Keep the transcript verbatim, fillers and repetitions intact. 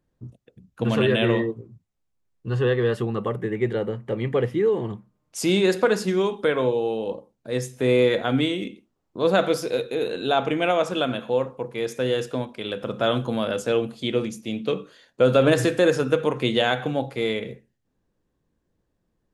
No como en sabía que, enero. no sabía que había segunda parte. ¿De qué trata? ¿También parecido o no? Sí, es parecido, pero este, a mí, o sea, pues eh, eh, la primera va a ser la mejor, porque esta ya es como que le trataron como de hacer un giro distinto, pero también está interesante porque ya como que